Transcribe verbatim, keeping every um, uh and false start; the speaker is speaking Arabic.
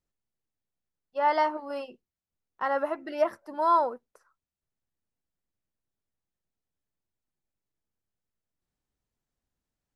يا لهوي، انا بحب اليخت موت.